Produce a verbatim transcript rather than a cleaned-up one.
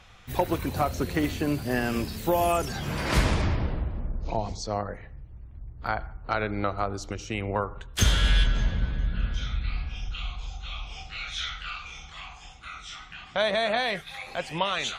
Public intoxication and fraud. Oh, I'm sorry. I, I didn't know how this machine worked. Hey, hey, hey, that's mine.